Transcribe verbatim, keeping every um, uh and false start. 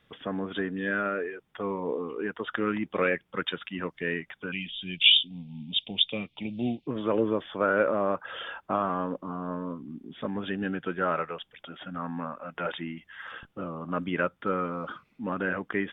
Samozřejmě je to, je to skvělý projekt pro český hokej, který si spousta klubů vzalo za své a, a, a samozřejmě mi to dělá radost, protože se nám daří nabírat mladé hokejisty